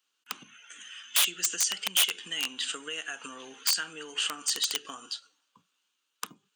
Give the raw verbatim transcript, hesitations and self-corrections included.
She was the second ship named for Rear Admiral Samuel Francis Dupont.